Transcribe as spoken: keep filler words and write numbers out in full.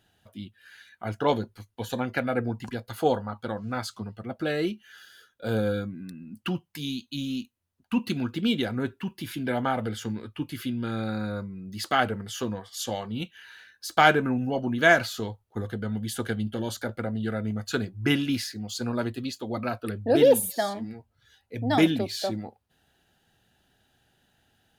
altrove, p- possono anche andare multipiattaforma, però nascono per la Play. Ehm, tutti i tutti i multimedia, noi tutti i film della Marvel sono, tutti i film ehm, di Spider-Man sono Sony. Spider-Man Un Nuovo Universo, quello che abbiamo visto che ha vinto l'Oscar per la migliore animazione, bellissimo, se non l'avete visto guardatelo, è L'ho visto? bellissimo, è Non tutto. bellissimo.